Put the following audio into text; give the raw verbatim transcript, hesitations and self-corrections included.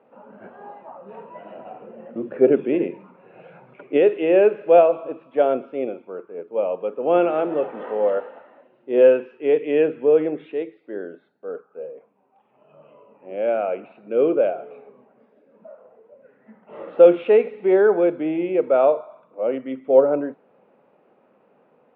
Who could it be? It is, well, it's John Cena's birthday as well, but the one I'm looking for is, it is William Shakespeare's birthday. Yeah, you should know that. So Shakespeare would be about, well, he'd be four hundred